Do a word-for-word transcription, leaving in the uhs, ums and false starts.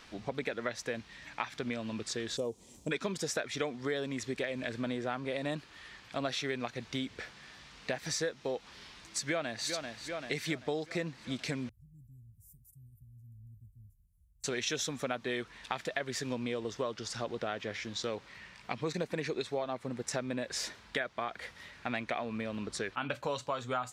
we'll probably get the rest in after meal number two. So when it comes to steps, you don't really need to be getting as many as I'm getting in, unless you're in like a deep deficit. But to be honest, to be honest, to be honest if you're bulking, you can. So it's just something I do after every single meal as well, just to help with digestion. So I'm just going to finish up this water now for another ten minutes, get back, and then get on with meal number two. And of course, boys, we are